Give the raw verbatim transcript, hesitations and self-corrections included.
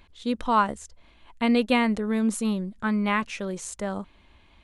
She paused, and again the room seemed unnaturally still.